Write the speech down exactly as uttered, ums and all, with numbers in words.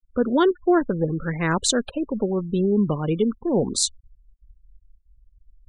but one-fourth of them, perhaps, are capable of being embodied in films.